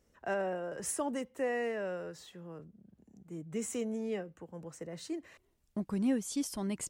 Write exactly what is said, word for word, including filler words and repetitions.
euh, s'endettait euh, sur des décennies pour rembourser la Chine. On connaît aussi son expérience